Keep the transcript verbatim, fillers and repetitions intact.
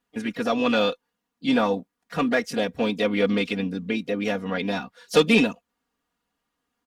is because I want to, you know, come back to that point that we are making in the debate that we're having right now. So, Dino,